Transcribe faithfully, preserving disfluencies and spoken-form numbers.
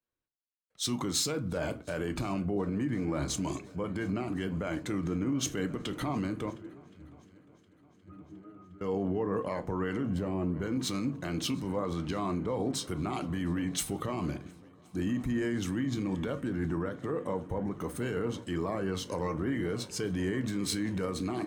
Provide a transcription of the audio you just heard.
Suka said that at a town board meeting last month, but did not get back to the newspaper to comment on water operator John Benson and Supervisor John Dulce could not be reached for comment. The E P A's Regional Deputy Director of Public Affairs, Elias Rodriguez, said the agency does not